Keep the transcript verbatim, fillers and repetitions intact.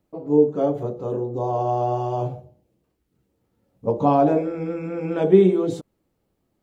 ربك فترضى. وقال النبي